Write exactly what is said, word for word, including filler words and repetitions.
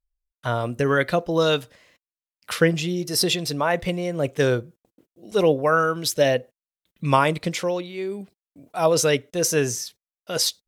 Um, there were a couple of cringy decisions, in my opinion, like the little worms that mind control you. I was like, this is a